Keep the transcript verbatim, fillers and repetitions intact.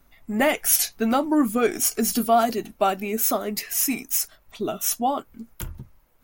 Next, the number of votes is divided by the assigned seats plus one.